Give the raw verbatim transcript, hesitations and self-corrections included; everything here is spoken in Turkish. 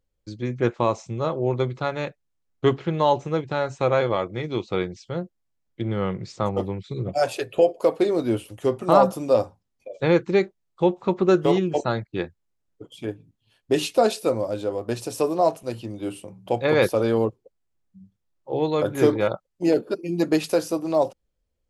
Biz bir defasında orada bir tane köprünün altında bir tane saray vardı. Neydi o sarayın ismi? Bilmiyorum, İstanbul'da musunuz da. Ha şey Topkapı'yı mı diyorsun? Köprünün Ha, altında. evet, direkt Topkapı'da Yok değildi top sanki. şey. Beşiktaş'ta mı acaba? Beşiktaş stadının altındaki mi diyorsun? Topkapı Evet, Sarayı orada. o Ya olabilir köprü ya. yakın. Hem de Beşiktaş stadının altında.